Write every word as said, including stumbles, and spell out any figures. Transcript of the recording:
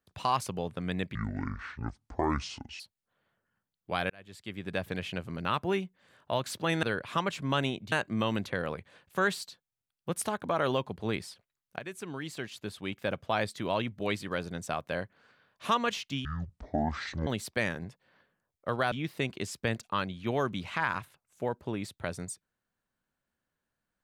possible the manipulation of prices. Why did I just give you the definition of a monopoly? I'll explain that. How much money that momentarily. First, let's talk about our local police. I did some research this week that applies to all you Boise residents out there. How much do you personally spend, or rather you think is spent on your behalf for police presence?